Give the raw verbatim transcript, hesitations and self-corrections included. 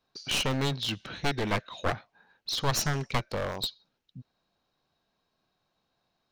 Chemin du Pré de la Croix, soixante-quatorze,